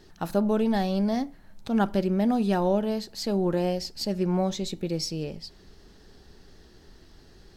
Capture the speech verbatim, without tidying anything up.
Αυτό μπορεί να είναι το να περιμένω για ώρες σε ουρές, σε δημόσιες υπηρεσίες.